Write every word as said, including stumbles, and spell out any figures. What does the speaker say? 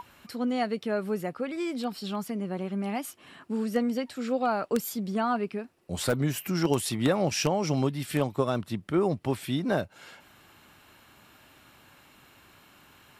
Tournez avec euh, vos acolytes, Jean-Philippe Janssen et Valérie Mérès. Vous vous amusez toujours euh, aussi bien avec eux? On s'amuse toujours aussi bien, on change, on modifie encore un petit peu, on peaufine.